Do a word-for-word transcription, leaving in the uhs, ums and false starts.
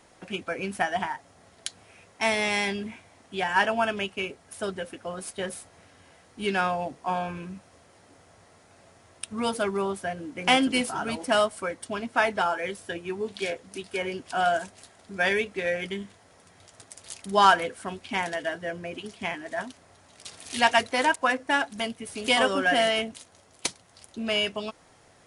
paper inside the hat. And yeah, I don't want to make it so difficult. It's just, you know, um, rules are rules, and they need and to this be retail for twenty-five dollars. So you will get be getting a very good wallet from Canada. They're made in Canada. La cartera cuesta veinticinco dólares. Quiero que ustedes me pongan